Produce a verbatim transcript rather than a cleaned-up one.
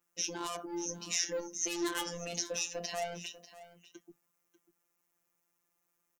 Schnauben sind die Schluckzähne asymmetrisch verteilt.